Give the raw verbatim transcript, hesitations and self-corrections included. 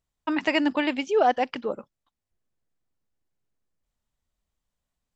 محتاجة ان كل فيديو اتأكد وراه.